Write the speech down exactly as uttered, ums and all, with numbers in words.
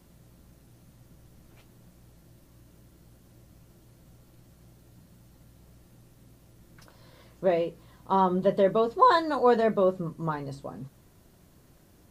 Right? Um, that they're both one or they're both minus one.